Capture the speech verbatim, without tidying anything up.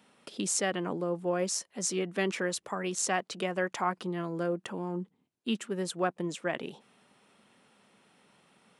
he said in a low voice, as the adventurous party sat together talking in a low tone, each with his weapons ready.